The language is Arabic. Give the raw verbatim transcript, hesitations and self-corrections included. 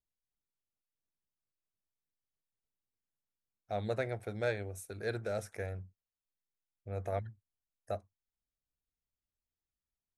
عامة كان في دماغي بس القرد اذكى يعني. انا اتعاملت.